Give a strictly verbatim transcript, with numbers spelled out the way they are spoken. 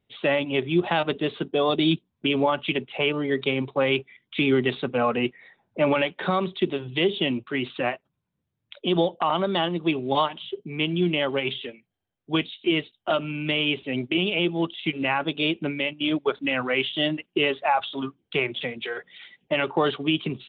saying if you have a disability, we want you to tailor your gameplay to your disability. And when it comes to the vision preset, it will automatically launch menu narration, which is amazing. Being able to navigate the menu with narration is absolute game changer. And of course, we can